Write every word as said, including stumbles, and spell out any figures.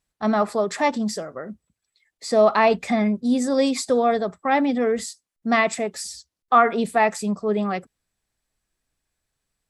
M L Flow tracking server. So I can easily store the parameters, metrics, artifacts, including like